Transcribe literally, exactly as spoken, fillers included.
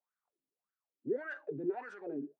You're gonna, the Niners are going to